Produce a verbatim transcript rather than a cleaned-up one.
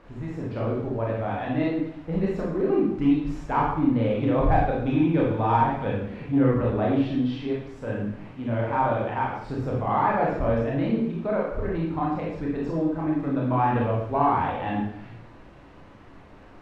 is this a joke or whatever? And then, then there's some really deep stuff in there, you know, about the meaning of life and, you know, relationships and, you know, how to, how to survive, I suppose. And then you've got to put it in context with it's all coming from the mind of a fly. And